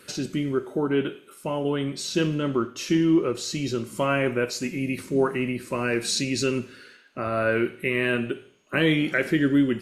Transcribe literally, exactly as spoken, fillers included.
is being recorded following sim number two of season five. That's the eighty-four eighty-five season. Uh, and I, I figured we would